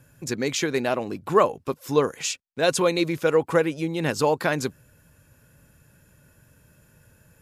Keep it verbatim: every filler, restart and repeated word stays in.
to make sure they not only grow, but flourish. That's why Navy Federal Credit Union has all kinds of